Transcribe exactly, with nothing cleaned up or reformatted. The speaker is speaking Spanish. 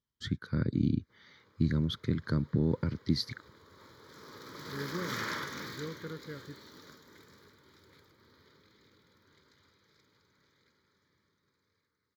música y digamos que el campo artístico. Eh, bueno, yo creo que aquí